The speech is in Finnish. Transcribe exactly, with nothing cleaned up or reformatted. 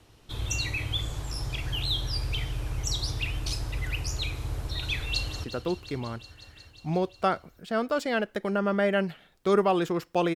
Sitä tutkimaan. Mutta se on tosiaan, että kun nämä meidän turvallisuuspolitiikat